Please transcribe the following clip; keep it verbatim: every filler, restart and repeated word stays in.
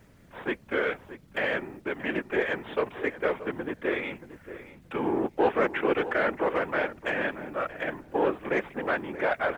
sector and the military and subsector of the military to overthrow the current government and uh, impose Leslie Maniga as